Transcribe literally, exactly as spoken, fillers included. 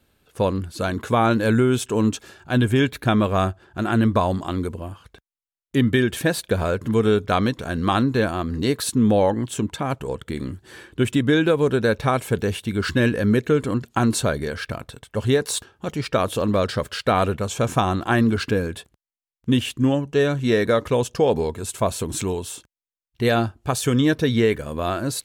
von seinen Qualen erlöst und eine Wildkamera an einem Baum angebracht. Im Bild festgehalten wurde damit ein Mann, der am nächsten Morgen zum Tatort ging. Durch die Bilder wurde der Tatverdächtige schnell ermittelt und Anzeige erstattet. Doch jetzt hat die Staatsanwaltschaft Stade das Verfahren eingestellt. Nicht nur der Jäger Klaus Torburg ist fassungslos. Der passionierte Jäger war es,